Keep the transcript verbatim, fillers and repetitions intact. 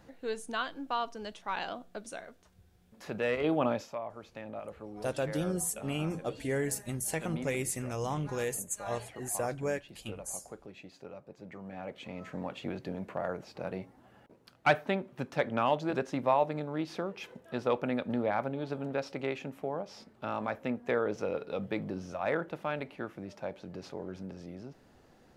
who is not involved in the trial, observed. Today, when I saw her stand out of her wheelchair, Tatadim's uh, name appears in second place in the long list of Zagwe Kings. Stood up, how quickly she stood up. It's a dramatic change from what she was doing prior to the study. I think the technology that's evolving in research is opening up new avenues of investigation for us. Um, I think there is a, a big desire to find a cure for these types of disorders and diseases.